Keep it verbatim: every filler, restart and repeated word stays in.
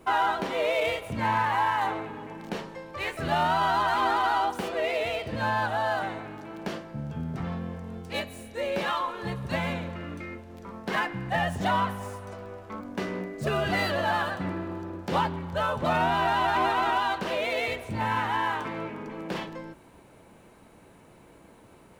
All needs now is love, sweet love. It's the only thing that there's just too little of. What the world needs now.